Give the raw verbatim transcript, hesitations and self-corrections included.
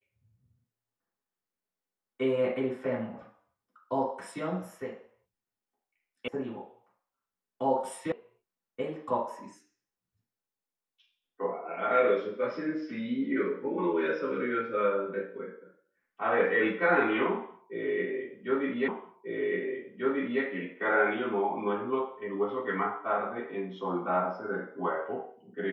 Eh, el fémur. Opción C, el estribo. Opción D, el coxis. Claro, eso está sencillo. ¿Cómo no voy a saber yo esa respuesta? A ver, el cráneo, eh, yo diría, eh, yo diría que el cráneo no, no es lo- el hueso que más tarde en soldarse del cuerpo.